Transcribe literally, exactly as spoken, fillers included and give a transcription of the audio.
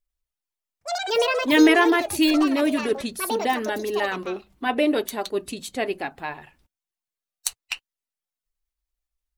Nyamera matin ne oyudo tich Sudan ma milambo, ma bende ochako tich tarik apar.